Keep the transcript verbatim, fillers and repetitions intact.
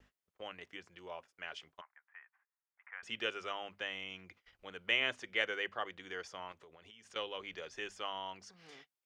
the point if he doesn't do all the Smashing Pumpkins hits. Because he does his own thing. When the band's together, they probably do their songs, but when he's solo, he does his songs. Mm-hmm.